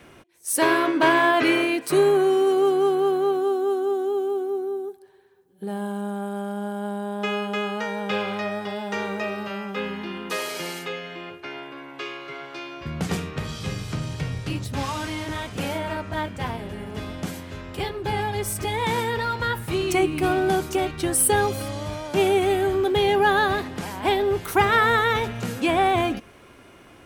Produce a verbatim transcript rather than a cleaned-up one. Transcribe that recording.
somebody to love. Each morning I get up, I dial, can barely stand on my feet. Take a look at yourself in the mirror and cry, yeah.